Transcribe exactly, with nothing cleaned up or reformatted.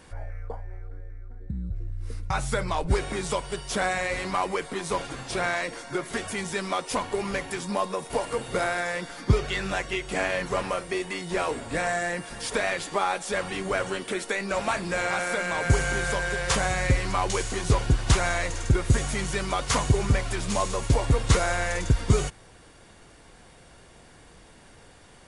I said my whip is off the chain, my whip is off the chain. The fifteens in my trunk will make this motherfucker bang. Looking like it came from a video game. Stash spots everywhere in case they know my name. I said my whip is off the chain, my whip is off the chain. The fifteens in my trunk will make this motherfucker bang. Look